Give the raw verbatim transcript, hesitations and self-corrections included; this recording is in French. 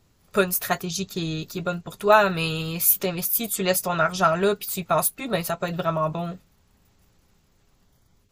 pas une stratégie qui est, qui est bonne pour toi, mais si tu investis, tu laisses ton argent là, puis tu y penses plus, ben ça peut être vraiment bon.